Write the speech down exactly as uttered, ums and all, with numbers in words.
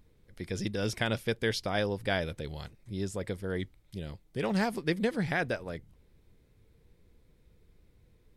because he does kind of fit their style of guy that they want. He is like a very, you know, they don't have, they've never had that like